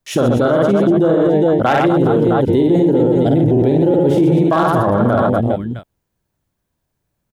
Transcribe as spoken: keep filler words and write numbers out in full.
शंकराची उदय, राजेंद्र, देवेंद्र आणि भूपेंद्र अशी ही पाच भावंडां.